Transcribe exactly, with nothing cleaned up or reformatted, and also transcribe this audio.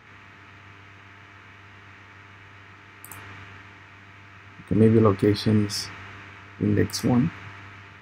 Okay, maybe locations index one.